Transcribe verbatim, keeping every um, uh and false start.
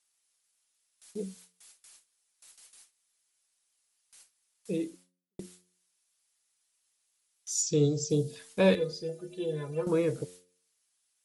E- sim, sim. É, eu sei porque a minha mãe é